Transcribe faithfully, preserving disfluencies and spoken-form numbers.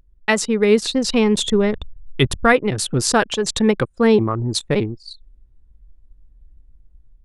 As he raised his hands to it, its brightness was such as to make a flame on his face.